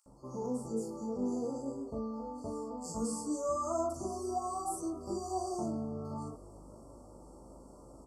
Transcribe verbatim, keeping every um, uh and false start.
Je suis rentré à ses pieds.